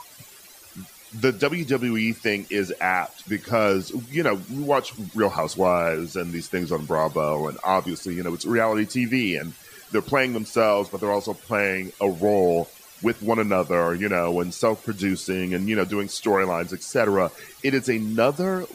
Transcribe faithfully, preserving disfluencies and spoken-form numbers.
the W W E thing is apt because, you know, we watch Real Housewives and these things on Bravo, and obviously, you know, it's reality T V, and they're playing themselves, but they're also playing a role with one another, you know, and self-producing and, you know, doing storylines, et cetera. It is another